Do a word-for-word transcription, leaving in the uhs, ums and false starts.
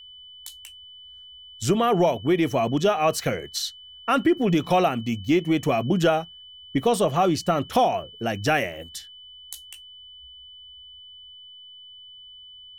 Zuma Rock wey dey for Abuja outskirts, and people dey call am the gateway to Abuja because of how e stand tall like giant.